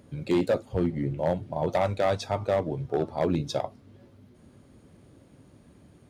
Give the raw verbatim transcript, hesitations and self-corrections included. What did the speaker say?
唔記得去元朗牡丹街參加緩步跑練習